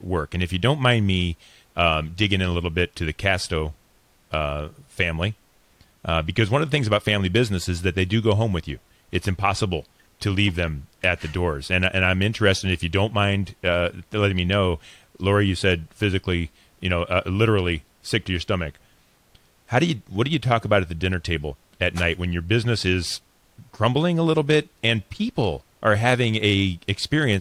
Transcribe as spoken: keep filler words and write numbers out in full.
work. And if you don't mind me um, digging in a little bit to the Casto uh, family, uh, because one of the things about family business is that they do go home with you. It's impossible to leave them at the doors. And and I'm interested, if you don't mind uh, letting me know, Lori, you said physically, you know, uh, literally sick to your stomach. How do you, what do you talk about at the dinner table at night when your business is crumbling a little bit and people are having a experience